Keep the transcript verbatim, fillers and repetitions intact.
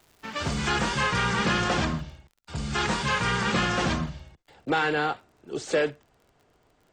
معنا الأستاذ